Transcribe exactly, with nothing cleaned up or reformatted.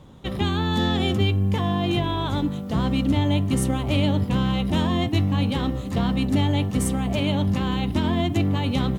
חי וקיים, דוד מלך ישראל, חי חי וקיים, דוד מלך ישראל, חי חי וקיים,